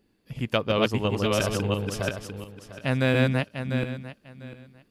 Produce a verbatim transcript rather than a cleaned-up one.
He thought that was a little excessive. And then, and then, and then, and then.